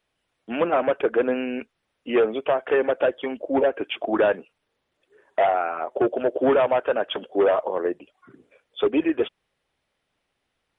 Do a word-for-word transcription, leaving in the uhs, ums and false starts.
muna mata ganin yanzu ta kai matakin kura ta ci kura ne, uh, ko kuma kura ma tana cin kura already. So bidi da